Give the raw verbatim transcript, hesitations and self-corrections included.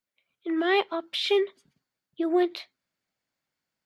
In my option, you went